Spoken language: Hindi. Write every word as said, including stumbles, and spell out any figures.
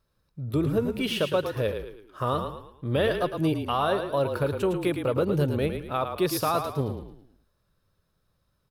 दुल्हन की शपथ है, हाँ, मैं अपनी आय और खर्चों के प्रबंधन में आपके साथ हूँ।